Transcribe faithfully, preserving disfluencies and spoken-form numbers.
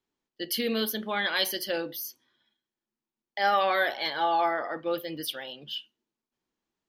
The two most important isotopes, L R and L R, are both in this range.